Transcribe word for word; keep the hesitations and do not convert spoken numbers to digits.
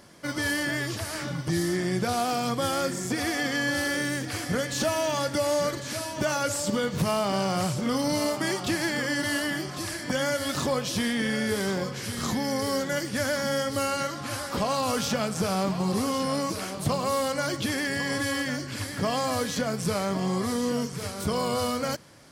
دیدم از زیر چادر دست به پهلو میگیری، دل خوشی خونه من کاش ازم رو تو نگیری، کاش ازم رو تو نگیری.